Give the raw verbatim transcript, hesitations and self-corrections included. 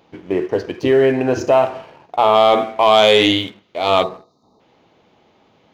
be a Presbyterian minister. Um, I uh,